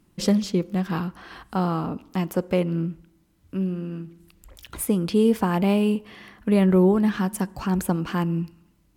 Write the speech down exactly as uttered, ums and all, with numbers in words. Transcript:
relationship นะคะเอ่ออาจจะเป็นอืมสิ่งที่ฟ้าได้เรียนรู้นะคะจากความสัมพันธ์